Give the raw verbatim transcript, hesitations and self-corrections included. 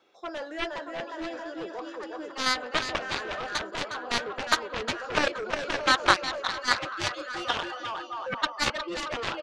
คนละเรื่องกันเลยพี่คือหนูก็คืองานก็ทำงานแล้วก็ตั้งใจทำงานหนูก็ทำหนูไม่เคยหนูไม่เคยมาสายงานทำงานให้พี่ตลอดทำงานกับพี่แต่พี่